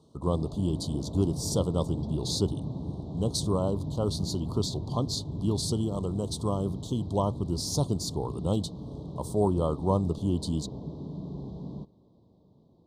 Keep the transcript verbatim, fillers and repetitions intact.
run, the P A T is good. It's seven nothing Beal City. Next drive, Carson City Crystal punts. Beal City on their next drive. Cade Block with his second score of the night. A four-yard run. The P A T is